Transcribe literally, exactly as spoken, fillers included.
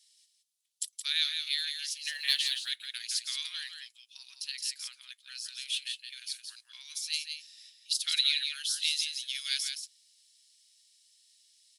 Bio here, he's an internationally recognized scholar in global politics, conflict resolution, and U S foreign policy. He's taught at universities in the U S